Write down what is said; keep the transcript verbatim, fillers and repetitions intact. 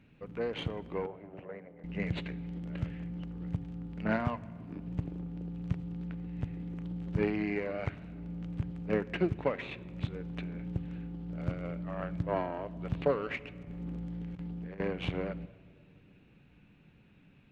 A day or so ago, he was leaning against it. Now, the uh, there are two questions that uh, uh, are involved. The first is uh,